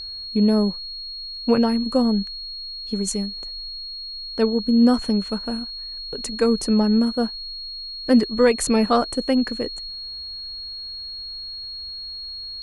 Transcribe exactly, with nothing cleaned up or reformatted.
"You know, when I am gone," he resumed, "there will be nothing for her but to go to my mother, and it breaks my heart to think of it."